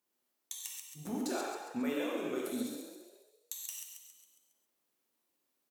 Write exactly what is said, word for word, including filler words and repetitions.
Buta mai launin baƙi.